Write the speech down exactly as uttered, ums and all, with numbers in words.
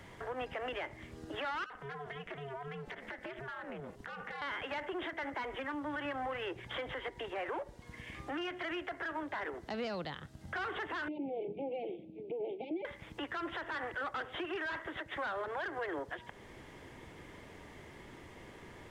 Bonica, mira, jo no em crec que ningú m'interpretés malament. Com que ja tinc setanta anys i no em voldria morir sense saber-ho, m'he atrevit a preguntar-ho. A veure... Com se fan dues, dues dones i com se fan, o sigui l'acte sexual, l'amor, bueno...